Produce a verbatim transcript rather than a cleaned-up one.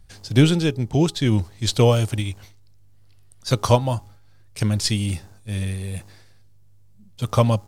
Så det er jo sådan set en positiv historie, fordi så kommer, kan man sige, øh, så kommer